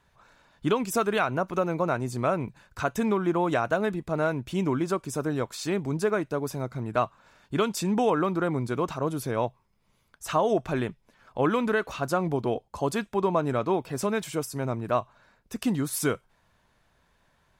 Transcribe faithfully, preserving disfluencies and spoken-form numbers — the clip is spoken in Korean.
이런 기사들이 안 나쁘다는 건 아니지만 같은 논리로 야당을 비판한 비논리적 기사들 역시 문제가 있다고 생각합니다. 이런 진보 언론들의 문제도 다뤄주세요. 사오오팔 님, 언론들의 과장 보도, 거짓 보도만이라도 개선해 주셨으면 합니다. 특히 뉴스.